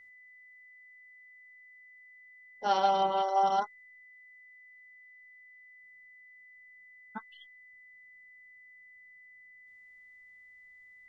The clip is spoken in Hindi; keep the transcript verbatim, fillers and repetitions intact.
अ,